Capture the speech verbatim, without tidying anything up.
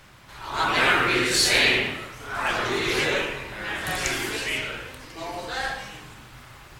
I'll never be the same. I believe it.